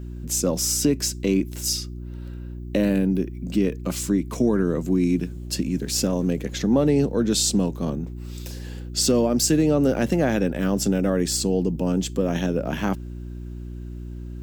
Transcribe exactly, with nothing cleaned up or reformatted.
sell six eighths and get a free quarter of weed to either sell and make extra money or just smoke on. So I'm sitting on the, I think I had an ounce and I'd already sold a bunch, but I had a half